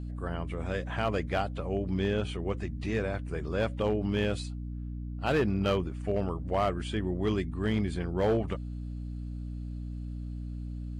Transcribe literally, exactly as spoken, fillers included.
backgrounds or how they got to Ole Miss or what they did after they left Ole Miss. I didn't know that former wide receiver Willie Green is enrolled